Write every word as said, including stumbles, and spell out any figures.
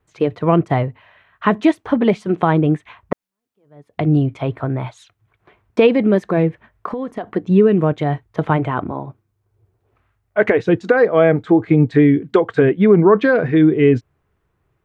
University of Toronto, have just published some findings that give us a new take on this. David Musgrove caught up with Ewan Roger to find out more. Okay, so today I am talking to Doctor Ewan Roger, who is